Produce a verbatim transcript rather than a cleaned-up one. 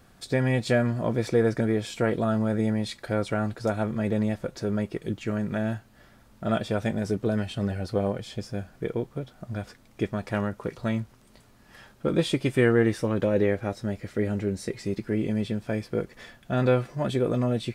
First image, um, obviously there's going to be a straight line where the image curves around because I haven't made any effort to make it a joint there. And actually I think there's a blemish on there as well, which is a bit awkward. I'm going to have to give my camera a quick clean. But this should give you a really solid idea of how to make a three hundred sixty degree image in Facebook. And uh, once you've got the knowledge, you